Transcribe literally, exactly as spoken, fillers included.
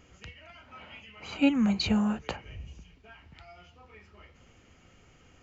фильм идиот